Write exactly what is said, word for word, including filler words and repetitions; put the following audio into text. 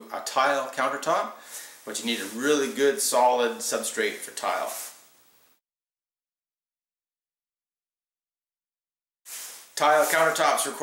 a tile countertop, but you need a really good solid substrate for tile. Tile countertops require